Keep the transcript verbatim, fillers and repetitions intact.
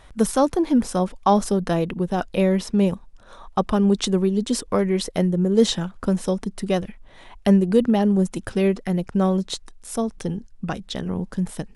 The Sultan himself also died without heirs male, upon which the religious orders and the militia consulted together, and the good man was declared an acknowledged Sultan by general consent.